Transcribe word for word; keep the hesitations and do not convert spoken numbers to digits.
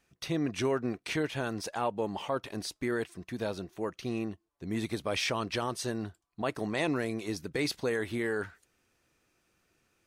Tim Jordan Kirtan's album Heart and Spirit from two thousand fourteen. The music is by Sean Johnson. Michael Manring is the bass player here.